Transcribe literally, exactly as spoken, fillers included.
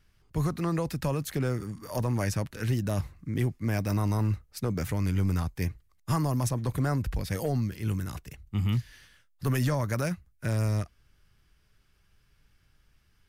På sjuttonhundraåttiotalet skulle Adam Weishaupt rida ihop med en annan snubbe från Illuminati. Han har en massa dokument på sig om Illuminati. Mm-hmm. De är jagade. Eh,